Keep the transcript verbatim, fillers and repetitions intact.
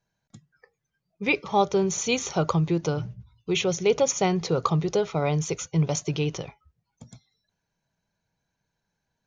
Rick Horton seized her computer, which was later sent to a computer forensics investigator.